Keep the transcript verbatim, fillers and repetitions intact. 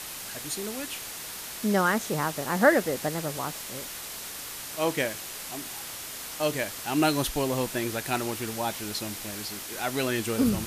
Have you seen The Witch? No, I actually haven't. I heard of it, but never watched it. Okay. I'm, okay. I'm not going to spoil the whole thing because I kind of want you to watch it at some point. It's a, I really enjoy the film.